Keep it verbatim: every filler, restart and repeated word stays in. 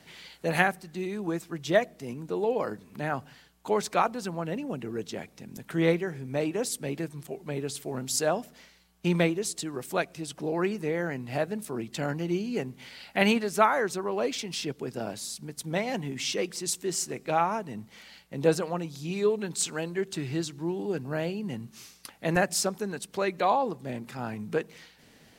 that have to do with rejecting the Lord. Now, of course, God doesn't want anyone to reject him. The Creator who made us, made, him for, made us for himself. He made us to reflect his glory there in heaven for eternity. And, and he desires a relationship with us. It's man who shakes his fist at God and, and doesn't want to yield and surrender to his rule and reign. And, and that's something that's plagued all of mankind. But